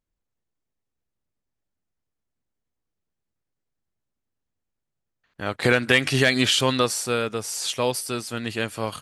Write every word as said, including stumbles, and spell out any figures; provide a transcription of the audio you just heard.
Ja, okay, dann denke ich eigentlich schon, dass äh, das Schlauste ist, wenn ich einfach